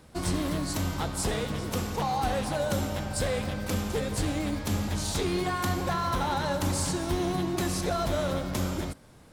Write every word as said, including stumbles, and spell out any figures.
I take the poison, take the pity. She and I will soon discover